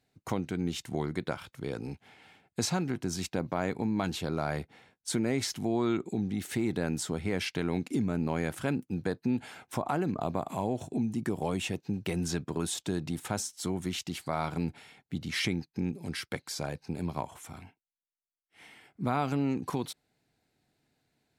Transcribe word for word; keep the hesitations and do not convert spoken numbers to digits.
konnte nicht wohl gedacht werden. Es handelte sich dabei um mancherlei, zunächst wohl um die Federn zur Herstellung immer neuer Fremdenbetten, vor allem aber auch um die geräucherten Gänsebrüste, die fast so wichtig waren wie die Schinken und Speckseiten im Rauchfang. Waren kurz